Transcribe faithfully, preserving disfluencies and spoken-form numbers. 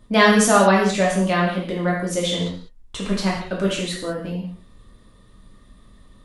Now he saw why his dressing gown had been requisitioned, to protect a butcher's clothing.